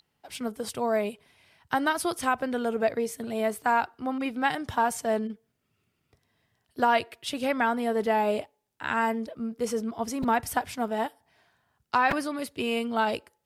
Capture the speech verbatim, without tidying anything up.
perception of the story. And that's what's happened a little bit recently, is that when we've met in person, like, she came around the other day, and this is obviously my perception of it, I was almost being like